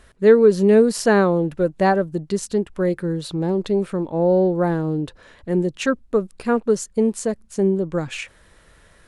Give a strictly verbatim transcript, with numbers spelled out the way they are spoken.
There was no sound but that of the distant breakers mounting from all round, and the chirp of countless insects in the brush.